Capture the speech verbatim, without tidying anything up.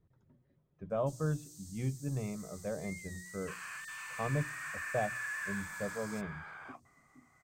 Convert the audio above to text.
Developers used the name of their engine for comic effect in several games.